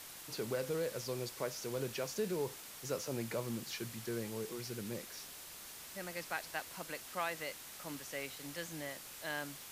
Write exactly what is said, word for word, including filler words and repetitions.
to weather it as long as prices are well adjusted, or is that something governments should be doing, or, or is it a mix? Then it goes back to that public-private conversation, doesn't it? Um,